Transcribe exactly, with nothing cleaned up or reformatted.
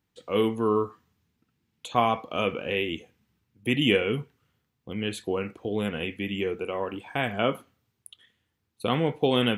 over top of a video. Let me just go ahead and pull in a video that I already have. So I'm going to pull in a